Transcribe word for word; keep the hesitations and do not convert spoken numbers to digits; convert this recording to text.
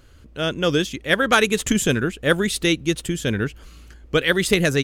uh, know this. Everybody gets two senators. Every state gets two senators. But every state has a